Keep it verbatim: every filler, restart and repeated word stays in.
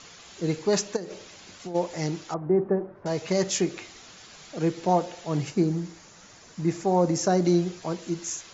requested for an updated psychiatric report on him before deciding on its